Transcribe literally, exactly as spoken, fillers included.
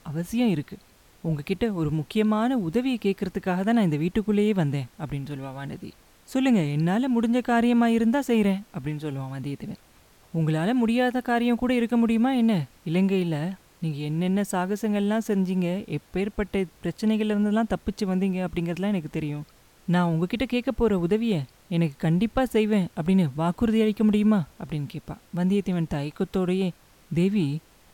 அவசியம் இருக்குது. உங்ககிட்ட ஒரு முக்கியமான உதவியை கேட்கறதுக்காக தான் நான் இந்த வீட்டுக்குள்ளேயே வந்தேன் அப்படின்னு சொல்லுவா வானதி. சொல்லுங்க, என்னால் முடிஞ்ச காரியமாக இருந்தால் செய்கிறேன் அப்படின்னு சொல்லுவான் வந்தியத்தேவன். உங்களால் முடியாத காரியம் கூட இருக்க முடியுமா என்ன? இலங்கையில் நீங்கள் என்னென்ன சாகசங்கள்லாம் செஞ்சீங்க, எப்பேற்பட்ட பிரச்சனைகள்லேருந்துலாம் தப்பிச்சு வந்தீங்க அப்படிங்கிறதுலாம் எனக்கு தெரியும். நான் உங்ககிட்ட கேட்க போகிற உதவியை எனக்கு கண்டிப்பாக செய்வேன் அப்படின்னு வாக்குறுதி அளிக்க முடியுமா அப்படின்னு கேட்பா. வந்தியத்தேவன் தயக்கத்தோடையே, தேவி